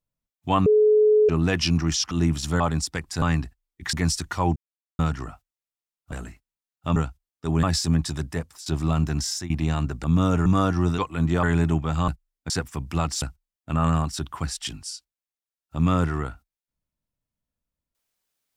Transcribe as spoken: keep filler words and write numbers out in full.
One legendary sk leaves Verard Inspector mind against a cold murderer. Ellie. A murderer that would ice him into the depths of London's seedy under. A murderer, murderer that Scotland Yard very little behind, except for blood and unanswered questions. A murderer